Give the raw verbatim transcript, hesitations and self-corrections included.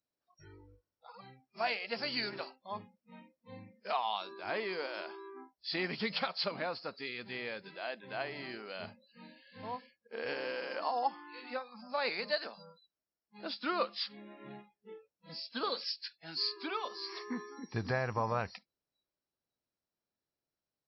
Vad är det för djur då? Ja, ja det där är ju... Se vilken katt som helst att det är det, det där. Det där är ju... Ja, uh, ja. ja vad är det då? En struts. En strust. En strust. Det där var verk...